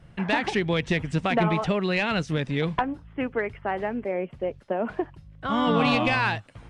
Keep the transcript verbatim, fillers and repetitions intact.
Backstreet Boy tickets, if I no, can be totally honest with you. I'm super excited. I'm very sick, though. Oh, what do you got?